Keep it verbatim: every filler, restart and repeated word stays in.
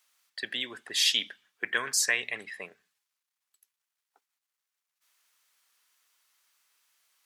To be with the sheep who don't say anything.